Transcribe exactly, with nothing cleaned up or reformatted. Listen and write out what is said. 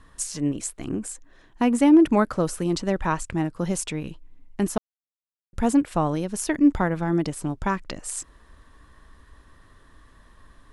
in these things, I examined more closely into their past medical history and saw the present folly of a certain part of our medicinal practice.